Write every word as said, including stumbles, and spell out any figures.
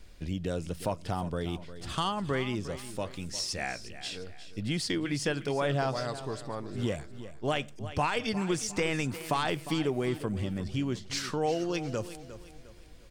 he does the fuck Tom Brady. Tom Brady is a fucking savage. Yeah. Did you see what he said at the White House? White House correspondent. Yeah. yeah. Like, Biden was standing five feet away from him, and he was trolling the